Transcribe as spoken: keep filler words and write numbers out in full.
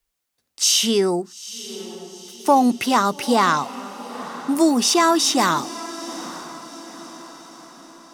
秋，风飘飘，雾潇潇。